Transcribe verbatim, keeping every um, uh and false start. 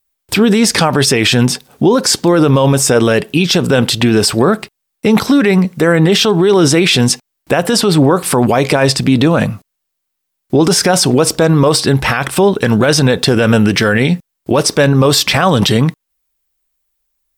Through these conversations, we'll explore the moments that led each of them to do this work, including their initial realizations that this was work for white guys to be doing. We'll discuss what's been most impactful and resonant to them in the journey, what's been most challenging,